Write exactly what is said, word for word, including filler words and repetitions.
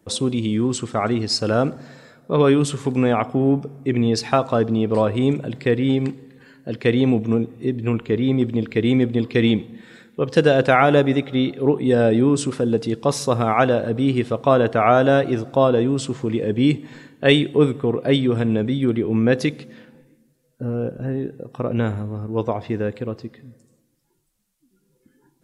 رسوله يوسف عليه السلام، وهو يوسف بن يعقوب ابن إسحاق ابن إبراهيم الكريم الكريم ابن ابن الكريم ابن الكريم ابن الكريم. وابتدأ تعالى بذكر رؤيا يوسف التي قصها على أبيه، فقال تعالى: إذ قال يوسف لأبيه أي اذكر أيها النبي لأمتك. آه قرأناها، وضع في ذاكرتك.